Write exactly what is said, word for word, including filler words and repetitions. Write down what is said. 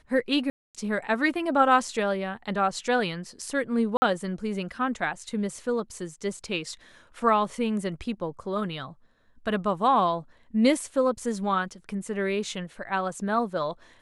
Her eagerness to hear everything about Australia and Australians certainly was in pleasing contrast to Miss Phillips's distaste for all things and people colonial. But above all, Miss Phillips's want of consideration for Alice Melville